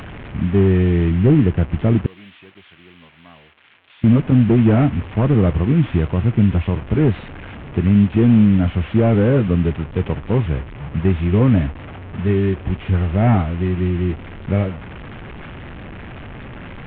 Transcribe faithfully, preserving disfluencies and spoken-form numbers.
de llei de capital i província, que seria el normal, sinó també ja fora de la província, cosa que ens ha sorprès. Tenim gent associada de, de Tortosa, de Girona, de Puigcerdà, de, de, de, de,